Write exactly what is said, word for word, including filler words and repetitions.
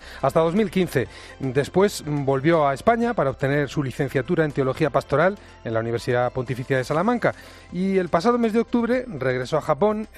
hasta dos mil quince. Después volvió a España para obtener su licenciatura en Teología Pastoral en la Universidad Pontificia de Salamanca y el pasado mes de octubre regresó a Japón